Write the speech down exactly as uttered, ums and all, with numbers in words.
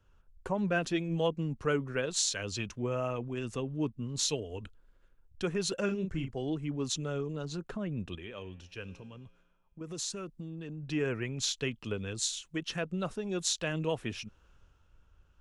combating modern progress, as it were, with a wooden sword. To his own people he was known as a kindly old gentleman, with a certain endearing stateliness which had nothing of standoffish.